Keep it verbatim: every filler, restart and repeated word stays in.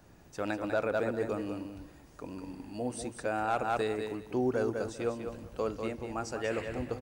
Se van a encontrar de repente con, con música, arte, cultura, educación, todo el tiempo, más allá de los puntos